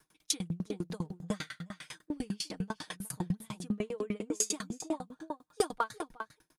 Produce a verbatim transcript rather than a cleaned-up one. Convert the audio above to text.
真不懂啊，为什么从来就没有人想过要把